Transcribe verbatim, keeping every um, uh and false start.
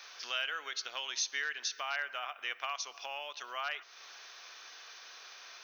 letter which the Holy Spirit inspired the, the Apostle Paul to write.